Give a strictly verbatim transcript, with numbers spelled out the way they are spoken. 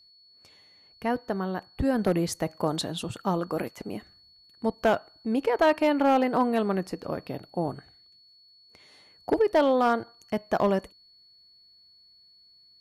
käyttämällä työntodistekonsensusalgoritmia. Mutta mikä tämä kenraalin ongelma nyt sitten oikein on? Kuvitellaan, että olet